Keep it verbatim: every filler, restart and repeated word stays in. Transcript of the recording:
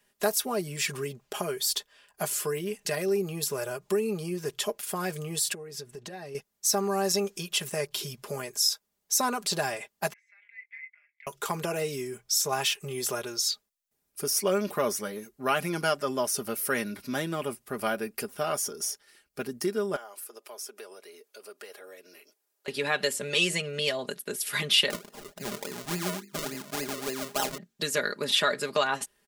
That's why you should read Post, a free daily newsletter bringing you the top five news stories of the day, summarising each of their key points. Sign up today at thesaturdaypaper.com.au slash newsletters. For Sloane Crosley, writing about the loss of a friend may not have provided catharsis, but it did allow for the possibility of a better ending. Like, you have this amazing meal that's this friendship dessert with shards of glass.